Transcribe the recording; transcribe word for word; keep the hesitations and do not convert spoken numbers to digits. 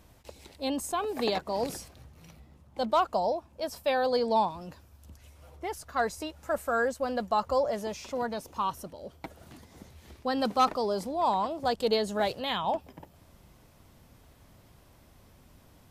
In some vehicles, the buckle is fairly long. This car seat prefers when the buckle is as short as possible. When the buckle is long, like it is right now,